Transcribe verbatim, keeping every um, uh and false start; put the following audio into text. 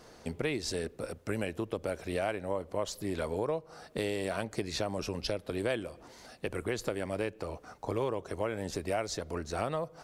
Imprese, prima di tutto per creare nuovi posti di lavoro e anche diciamo su un certo livello, e per questo abbiamo detto coloro che vogliono insediarsi a Bolzano